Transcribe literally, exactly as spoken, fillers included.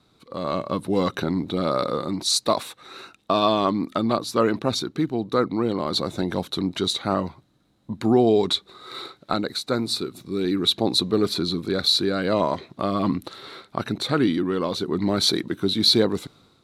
uh, of work and uh, and stuff, um, and that's very impressive. People don't realise, I think, often just how broad and extensive the responsibilities of the F C A are. Um, I can tell you, you realise it with my seat because you see everything